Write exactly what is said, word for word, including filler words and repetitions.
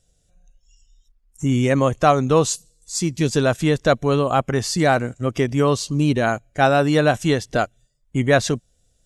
Si hemos estado en dos sitios de la fiesta, puedo apreciar lo que Dios mira cada día en la fiesta y ve a su